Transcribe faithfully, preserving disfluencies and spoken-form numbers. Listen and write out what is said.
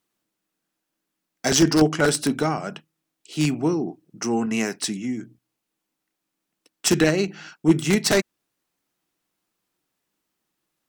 As you draw close to God, He will draw near to you. Today, would you take